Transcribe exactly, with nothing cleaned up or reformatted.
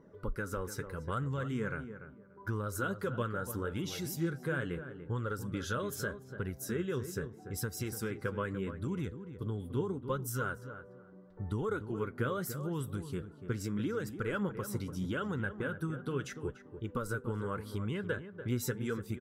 Показался кабан Валера. Глаза кабана зловеще сверкали. Он разбежался, прицелился и со всей своей кабаньей дури пнул Дору под зад. Дора кувыркалась в воздухе, приземлилась прямо посреди ямы на пятую точку, и по закону Архимеда весь объем фиксации